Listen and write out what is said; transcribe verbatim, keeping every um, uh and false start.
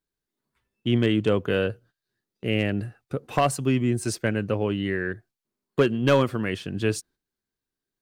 Ime Udoka, and possibly being suspended the whole year, but no information. Just